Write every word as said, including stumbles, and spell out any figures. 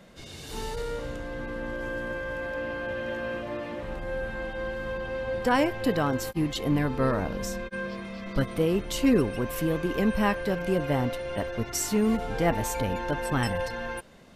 Diectodons fuge in their burrows, but they too would feel the impact of the event that would soon devastate the planet.